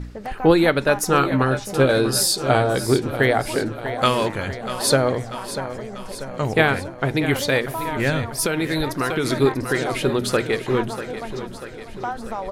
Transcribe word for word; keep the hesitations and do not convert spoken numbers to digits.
Well, yeah, but that's not marked as uh, gluten-free option. Oh, okay. So, so, so oh, yeah, okay. I think you're safe. Yeah. So anything that's marked as a gluten-free option looks like it would.